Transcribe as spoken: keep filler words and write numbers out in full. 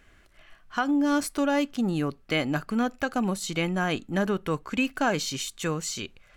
ハンガーストライキによって亡くなったかもしれないなどと繰り返し主張し、